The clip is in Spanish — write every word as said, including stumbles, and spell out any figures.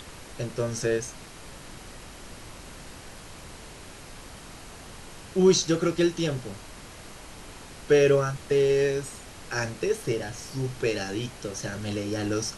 Entonces... Uy, yo creo que el tiempo. Pero antes... Antes era súper adicto. O sea, me leía los